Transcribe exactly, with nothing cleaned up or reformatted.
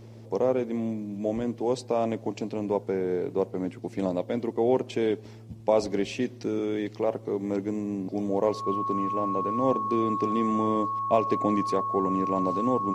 Apărare, din momentul ăsta ne concentrăm doar pe, doar pe meciul cu Finlanda, pentru că orice pas greșit, e clar că mergând cu un moral scăzut în Irlanda de Nord, întâlnim alte condiții acolo în Irlanda de Nord.